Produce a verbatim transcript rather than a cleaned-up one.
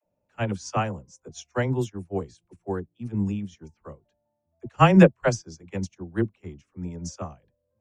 kind of silence that strangles your voice before it even leaves your throat, the kind that presses against your ribcage from the inside.